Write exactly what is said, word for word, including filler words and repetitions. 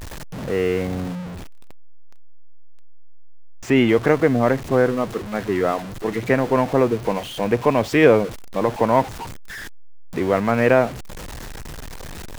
Eh, sí, yo creo que mejor escoger una persona que yo amo, porque es que no conozco a los desconocidos, son desconocidos, no los conozco. De igual manera,